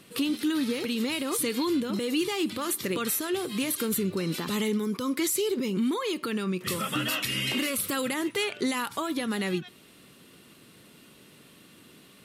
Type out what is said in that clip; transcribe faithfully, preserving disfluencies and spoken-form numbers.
que incluye primero, segundo, bebida y postre por solo diez con cincuenta. Para el montón que sirven, muy económico. Restaurante La Olla Manabí.